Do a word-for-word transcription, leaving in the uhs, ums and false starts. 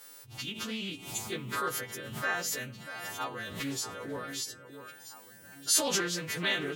deeply imperfect at best and outrageous at worst. Soldiers and commanders